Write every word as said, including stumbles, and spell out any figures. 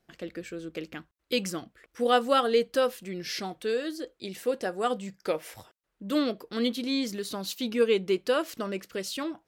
quelque chose ou quelqu'un. Exemple. Pour avoir l'étoffe d'une chanteuse, il faut avoir du coffre. Donc, on utilise le sens figuré d'étoffe dans l'expression